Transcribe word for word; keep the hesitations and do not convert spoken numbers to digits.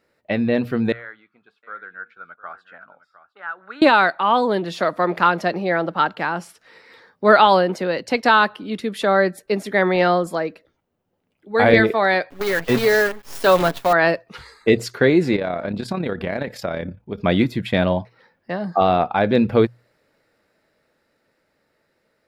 And then from there, you can just further nurture them across channels. Yeah, we are all into short form content here on the podcast. We're all into it. TikTok, YouTube Shorts, Instagram Reels, like we're I, here for it. We are here so much for it. It's crazy. Uh, and just on the organic side with my YouTube channel, yeah, uh, I've been posting